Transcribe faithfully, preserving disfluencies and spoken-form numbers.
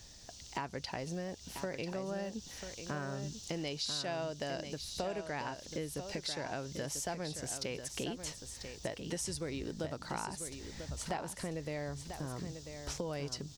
advertisement for Inglewood, for Inglewood. Um, and they show um, the, they the show photograph the, the is photograph a picture of the Severance Estates gate, Estates that gate. This is where you would live across. Would live across. So that was kind of their, so um, kind of their ploy um, to